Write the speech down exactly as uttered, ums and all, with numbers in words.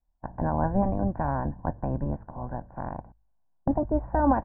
and Olivia Newton-John with Baby is Cold Outside. And thank you so much